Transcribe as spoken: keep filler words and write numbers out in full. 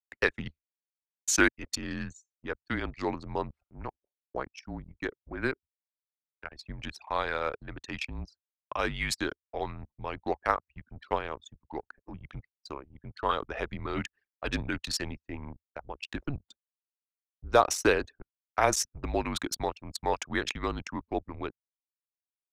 heavy. So it is, you have three hundred dollars a month. I'm not quite sure what you get with it. I assume just higher limitations. I used it on my Grok app. You can try out Super Grok, or you can, sorry, you can try out the heavy mode. I didn't notice anything that much different. That said, as the models get smarter and smarter, we actually run into a problem with